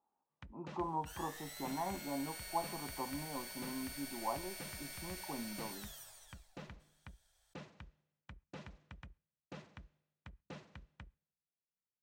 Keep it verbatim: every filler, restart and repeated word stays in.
Como profesional ganó cuatro torneos en individuales y cinco en dobles.